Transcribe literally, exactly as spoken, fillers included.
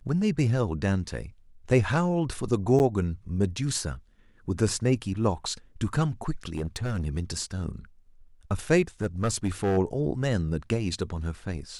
When they beheld Dante, they howled for the Gorgon Medusa with the snaky locks to come quickly and turn him into stone, a fate that must befall all men that gazed upon her face.